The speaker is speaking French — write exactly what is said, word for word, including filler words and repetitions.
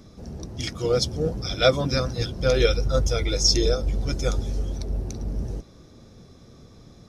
Il correspond à l'avant-dernière période interglaciaire du Quaternaire.